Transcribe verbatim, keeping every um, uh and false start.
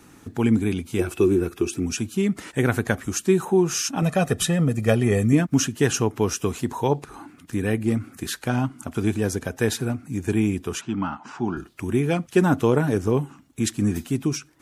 Πολύ μικρή ηλικία αυτοδίδακτος στη μουσική, έγραφε κάποιους στίχους, ανακάτεψε με την καλή έννοια μουσικές όπως το hip hop, τη ρέγγε, τη ska. Από το δύο χιλιάδες δεκατέσσερα ιδρύει το σχήμα Full του Ρίγα και να τώρα εδώ η σκηνή δική τους